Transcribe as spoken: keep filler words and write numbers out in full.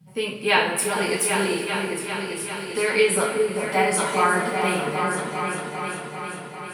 I think yeah, it's really it's really there is a that is a hard thing.